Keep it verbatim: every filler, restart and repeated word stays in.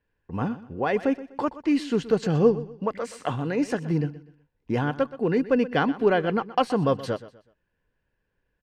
मा वाइफाई कति सुस्त छ हो, म त सहनै सक्दिन। यहाँ त कुनै पनि काम पूरा गर्न असम्भव छ।